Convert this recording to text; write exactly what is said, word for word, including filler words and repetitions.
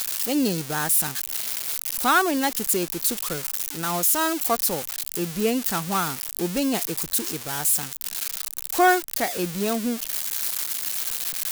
Yɛnyɛ ebaasa. Kwame na kita ekutu kor na ɔsan kɔtɔ ebien ka ho a obenya ekutu ebaasa. Kor ka ebien ho